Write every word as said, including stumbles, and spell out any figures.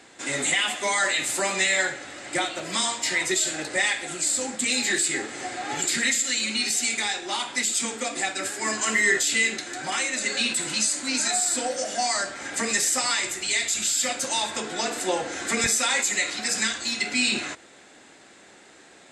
in half guard, and from there got the mount transition in the back, and he's so dangerous here. You, traditionally, you need to see a guy lock this choke up, have their forearm under your chin. Maia doesn't need to. He squeezes so hard from the sides that he actually shuts off the blood flow from the sides of your neck. He does not need to be